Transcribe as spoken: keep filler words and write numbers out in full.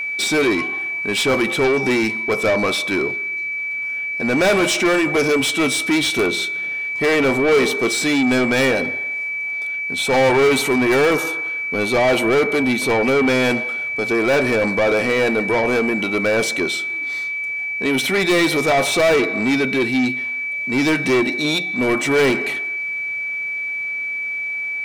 city, and it shall be told thee what thou must do. And the men which journeyed with him stood speechless, hearing a voice, but seeing no man. And Saul arose from the earth. When his eyes were opened, he saw no man, but they led him by the hand and brought him into Damascus. And he was three days without sight, and neither did he, neither did eat nor drink.